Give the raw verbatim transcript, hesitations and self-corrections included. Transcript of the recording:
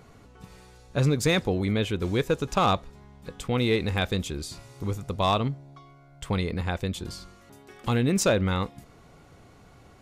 As an example, we measure the width at the top at twenty-eight and a half inches, the width at the bottom, twenty-eight and a half inches. On an inside mount,